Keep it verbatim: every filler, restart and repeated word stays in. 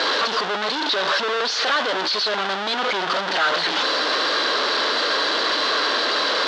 Anche pomeriggio le loro strade non si sono nemmeno più incontrate.